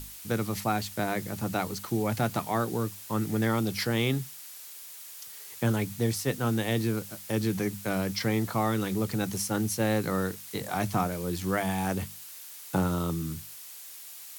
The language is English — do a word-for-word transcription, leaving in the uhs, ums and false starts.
a bit of a flashback. I thought that was cool. I thought the artwork on when they're on the train and like they're sitting on the edge of edge of the uh, train car and like looking at the sunset, or it, I thought it was rad. Um,